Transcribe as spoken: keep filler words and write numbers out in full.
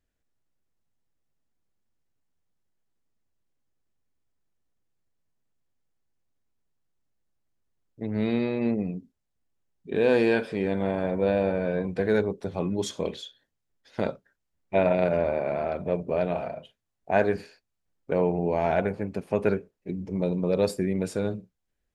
مم. يا يا اخي انا ده، انت كده كنت خلبوس خالص. آه، ببقى انا عارف. لو عارف انت في فترة المدرسة دي مثلا،